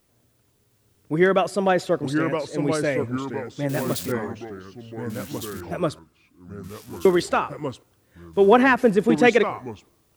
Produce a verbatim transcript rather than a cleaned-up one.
We hear about somebody's circumstance, and we say, man, that must be hard. Man, that must be hard. That must be. So we stop. But what happens if we take it?